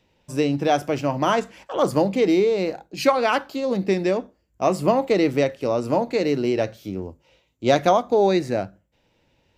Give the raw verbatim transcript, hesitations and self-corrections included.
entre aspas, normais, elas vão querer jogar aquilo, entendeu? Elas vão querer ver aquilo, elas vão querer ler aquilo. E é aquela coisa,